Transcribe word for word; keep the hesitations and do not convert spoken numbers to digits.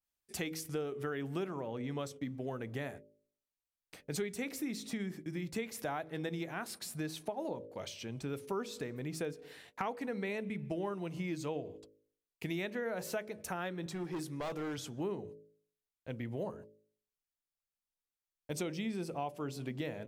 takes the very literal, you must be born again. And so he takes these two, he takes that, and then he asks this follow-up question to the first statement. He says, how can a man be born when he is old? Can he enter a second time into his mother's womb and be born? And so Jesus offers it again.